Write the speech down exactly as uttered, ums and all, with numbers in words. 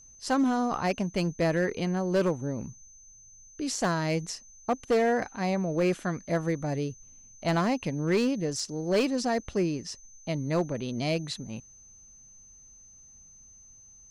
Somehow I can think better in a little room. Besides, up there I am away from everybody, and I can read as late as I please, and nobody nags me.